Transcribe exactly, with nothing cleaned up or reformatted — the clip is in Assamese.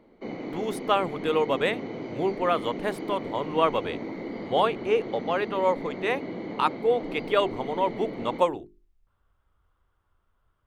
টু ষ্টাৰ হোটেলৰ বাবে মোৰ পৰা যথেষ্ট ধন লোৱাৰ বাবে মই এই অপাৰেটৰৰ সৈতে আকৌ কেতিয়াও ভ্ৰমণৰ বুক নকৰোঁ।